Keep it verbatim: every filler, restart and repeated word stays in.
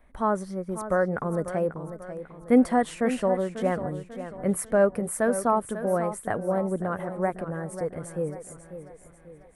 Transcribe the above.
posited his burden on the table, then touched her shoulder gently, and spoke in so soft a voice that one would not have recognized it as his.